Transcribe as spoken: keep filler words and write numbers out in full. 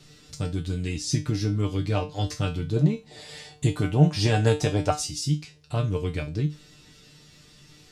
en train de donner, c'est que je me regarde en train de donner, et que donc j'ai un intérêt narcissique à me regarder